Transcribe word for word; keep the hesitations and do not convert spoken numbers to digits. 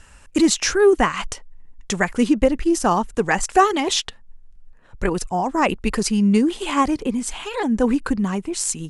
It is true that, directly he bit a piece off, the rest vanished. But it was all right because he knew he had it in his hand, though he could neither see